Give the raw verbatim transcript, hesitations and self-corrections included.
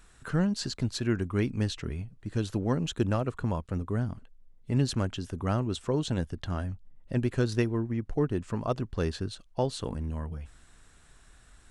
Currents is considered a great mystery because the worms could not have come up from the ground, inasmuch as the ground was frozen at the time, and because they were reported from other places also in Norway.